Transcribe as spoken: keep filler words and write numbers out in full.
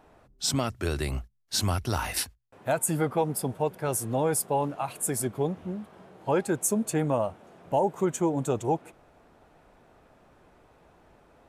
Smart Building, Smart Life. Herzlich willkommen zum Podcast Neues Bauen achtzig Sekunden. Heute zum Thema Baukultur unter Druck.